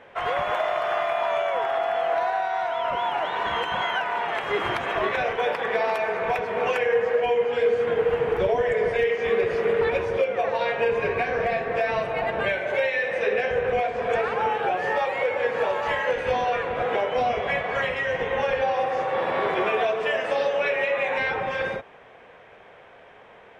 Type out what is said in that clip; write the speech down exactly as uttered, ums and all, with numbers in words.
got a bunch of guys, a bunch of players, coaches, the organization that stood behind us, that never had doubt. We have fans, they never questioned us. They'll stuck with us, they'll cheer us on. They'll brought a victory here in the playoffs, and then they'll cheer us all the way to Indianapolis.